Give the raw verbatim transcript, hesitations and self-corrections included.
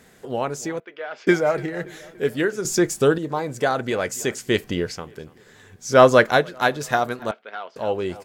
Want to see what the gas is out here? If yours is six thirty, mine's got to be like six fifty or something. So I was like, I, I just haven't left the house all week.